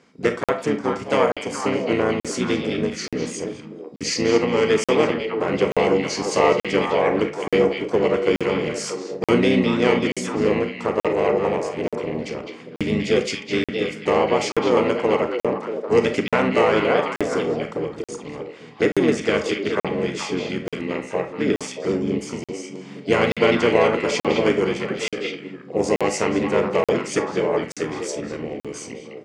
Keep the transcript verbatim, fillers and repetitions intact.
Descartes'in kapital haritası önermesiyle ilgili düşünüyorsun. Düşünüyorum, öyleyse varım. Bence varoluşu sadece varlık ve yokluk olarak ayıramayız. Örneğin milyon bir uyanık kadar var olamaz bir akıllıca. Bilinci açık değildir. Daha başka bir örnek olarak da buradaki ben dahil herkese örnek alabiliriz bunlar. Hepimiz gerçeklik anlayışı birbirinden farklıyız, ölümsüzüz. Yani bence varlık aşamalı ve göreceli bir şey. O zaman sen bizden daha yüksek bir varlık seviyesinde mi oluyorsun?